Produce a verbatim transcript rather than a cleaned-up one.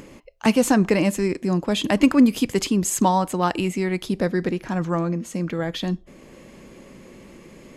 I guess I'm going to answer the one question. I think when you keep the team small, it's a lot easier to keep everybody kind of rowing in the same direction.